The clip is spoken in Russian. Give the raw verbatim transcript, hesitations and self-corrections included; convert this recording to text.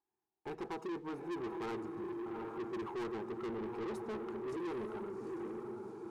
Это потребует сдвига в парадигме и перехода от экономики роста к зеленой экономике.